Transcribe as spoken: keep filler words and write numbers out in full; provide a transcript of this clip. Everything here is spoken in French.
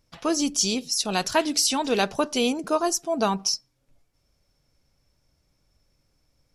Positive sur la traduction de la protéine correspondante.